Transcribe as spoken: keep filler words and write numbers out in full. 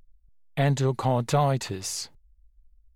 endocarditis,